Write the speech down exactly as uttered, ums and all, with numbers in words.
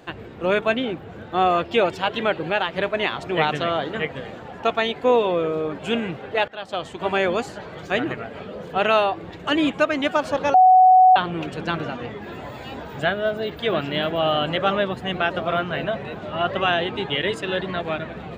रहे पनि के हो छातीमा ढुङ्गा राखेर पनि हाँस्नु भएको छ हैन तपाईको जुन यात्रा छ सुखमय होस् हैन र अनि तपाई नेपाल सरकार चाहनुहुन्छ जाँदा जाँदै जाँदा चाहिँ के भन्ने अब नेपालमै बस्ने वातावरण हैन अथवा यति धेरै सेलरी नभएर